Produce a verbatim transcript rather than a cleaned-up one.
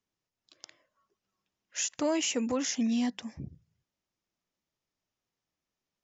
что еще больше нету